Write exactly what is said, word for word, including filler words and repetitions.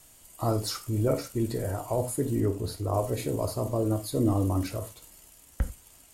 Als Spieler spielte er auch für die jugoslawische Wasserball-Nationalmannschaft.